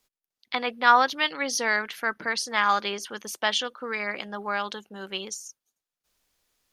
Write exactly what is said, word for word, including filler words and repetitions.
An acknowledgement reserved for personalities with a special career in the world of movies.